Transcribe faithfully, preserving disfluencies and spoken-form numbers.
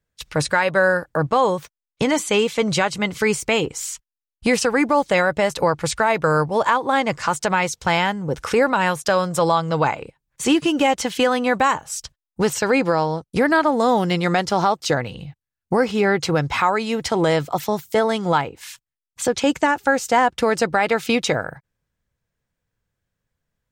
prescriber, or both in a safe and judgment-free space. Your Cerebral therapist or prescriber will outline a customized plan with clear milestones along the way, so you can get to feeling your best. With Cerebral, you're not alone in your mental health journey. We're here to empower you to live a fulfilling life. So take that first step towards a brighter future.